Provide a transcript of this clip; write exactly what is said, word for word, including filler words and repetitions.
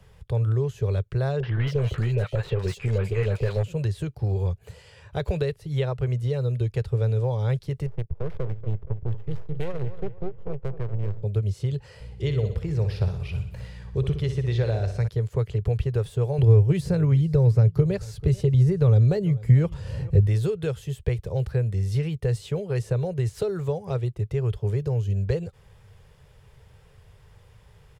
de l'eau sur la plage. Lui non plus n'a pas survécu malgré l'intervention des secours. À Condette, hier après-midi, un homme de quatre-vingt-neuf ans a inquiété ses proches avec des propos suicidaires. Les secours sont intervenus à son domicile et l'ont pris en charge. Au Touquet, c'est déjà la cinquième fois que les pompiers doivent se rendre rue Saint-Louis dans un commerce spécialisé dans la manucure. Des odeurs suspectes entraînent des irritations. Récemment, des solvants avaient été retrouvés dans une benne